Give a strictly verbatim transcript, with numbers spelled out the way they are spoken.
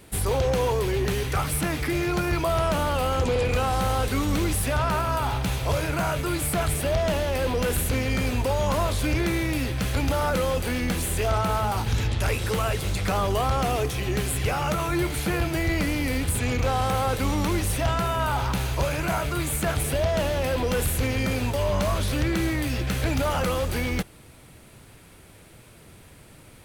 Соли та все килимами, радуйся, ой, радуйся, земле, син Божий народився. Та й кладіть калачі з ярої пшениці, радуйся, ой, радуйся, земле, син Божий народився.